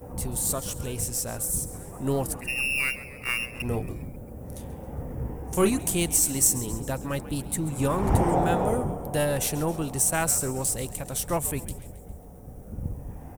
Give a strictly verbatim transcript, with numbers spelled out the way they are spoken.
to such places as North Noble. For you kids listening that might be too young to remember, the Chernobyl disaster was a catastrophic